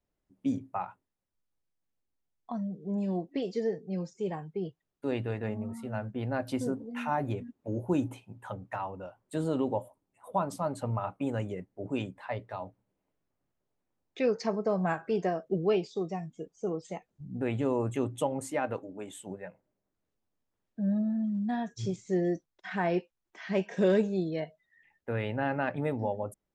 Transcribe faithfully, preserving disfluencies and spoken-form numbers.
币吧。哦，纽币就是纽西兰币。对对对，纽西兰币，那其实它也不会挺很高的，就是如果换算成马币呢，也不会太高，就差不多马币的五位数这样子，是不是啊？对，就就中下的五位数这样。嗯，那其实还还可以耶。对，那那因为我我